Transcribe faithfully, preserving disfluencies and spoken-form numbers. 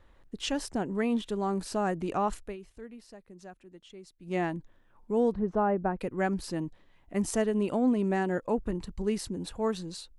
The chestnut ranged alongside the off-bay thirty seconds after the chase began, rolled his eye back at Remsen, and said in the only manner open to policemen's horses,